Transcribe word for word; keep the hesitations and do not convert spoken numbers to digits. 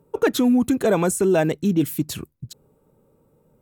Lokacin hutun ƙaramar sallah na Eid al-Fitr,